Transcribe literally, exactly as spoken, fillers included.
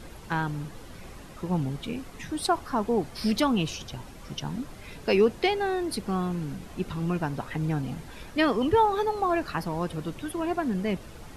음, 그건 뭐지? 추석하고 구정에 쉬죠. 구정. 그러니까 요때는 지금 이 박물관도 안 여네요. 그냥 은평 한옥마을에 가서 저도 투숙을 해봤는데